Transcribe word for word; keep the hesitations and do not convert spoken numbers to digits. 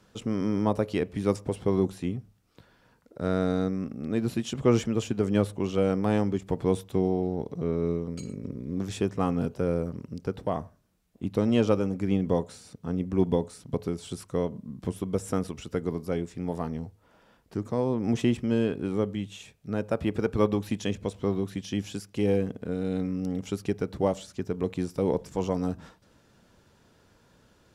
Ma taki epizod w postprodukcji. No i dosyć szybko żeśmy doszli do wniosku, że mają być po prostu wyświetlane te, te tła. I to nie żaden green box ani blue box, bo to jest wszystko po prostu bez sensu przy tego rodzaju filmowaniu. Tylko musieliśmy zrobić na etapie preprodukcji, część postprodukcji, czyli wszystkie, wszystkie te tła, wszystkie te bloki zostały odtworzone.